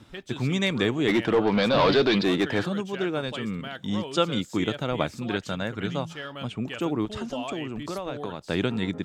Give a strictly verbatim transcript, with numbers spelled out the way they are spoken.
국민의힘 내부 얘기 들어보면 어제도 이제 이게 대선 후보들 간에 좀 이점이 있고 이렇다라고 말씀드렸잖아요. 그래서 아마 전국적으로 찬성 쪽으로 좀 끌어갈 것 같다 이런 얘기들이